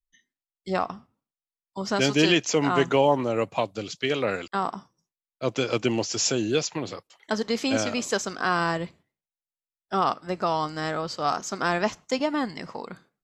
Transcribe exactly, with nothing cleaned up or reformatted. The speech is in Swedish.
Ja. Och sen det, så det är typ, lite som ja. veganer och paddelspelare. Ja. Att det, att det måste sägas på något sätt. Alltså det finns äh. ju vissa som är ja, veganer och så, som är vettiga människor.